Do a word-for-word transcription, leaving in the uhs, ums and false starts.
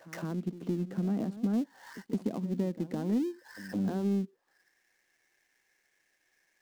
kam die Pflegekammer erstmal, ist sie auch wieder gegangen. Ähm,